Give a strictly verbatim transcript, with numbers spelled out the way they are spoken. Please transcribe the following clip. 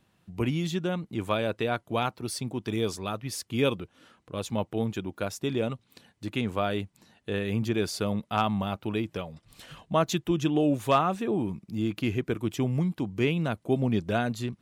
Brígida e vai até a quatrocentos e cinquenta e três, lado esquerdo, próximo à ponte do Castelhano, de quem vai é, em direção a Mato Leitão. Uma atitude louvável e que repercutiu muito bem na comunidade